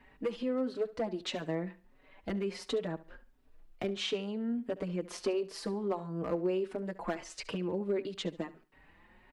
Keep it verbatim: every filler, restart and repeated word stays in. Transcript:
The heroes looked at each other, and they stood up, and shame that they had stayed so long away from the quest came over each of them.